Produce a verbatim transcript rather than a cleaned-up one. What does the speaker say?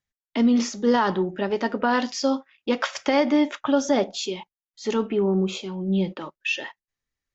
Emil zbladł prawie tak bardzo, jak wtedy w klozecie. Zrobiło mu się niedobrze.